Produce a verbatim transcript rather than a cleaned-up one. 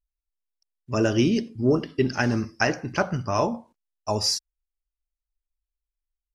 Valerie wohnt in einem alten Plattenbau aus